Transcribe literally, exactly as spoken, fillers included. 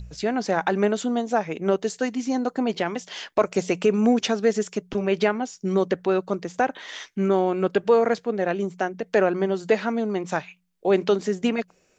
O sea, al menos un mensaje. No te estoy diciendo que me llames porque sé que muchas veces que tú me llamas no te puedo contestar, no, no te puedo responder al instante, pero al menos déjame un mensaje. O entonces dime.